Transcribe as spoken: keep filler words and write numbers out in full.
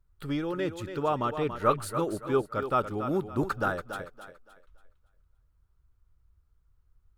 તસવીરોને જીતવા માટે ડ્રગ્સનો ઉપયોગ કરતા જોવું દુઃખદાયક છે.